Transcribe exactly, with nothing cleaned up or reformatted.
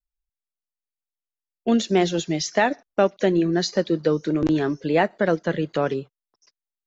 Uns mesos més tard va obtenir un estatut d'autonomia ampliat per al territori.